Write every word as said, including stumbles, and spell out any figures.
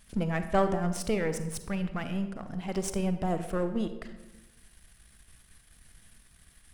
I fell downstairs and sprained my ankle and had to stay in bed for a week.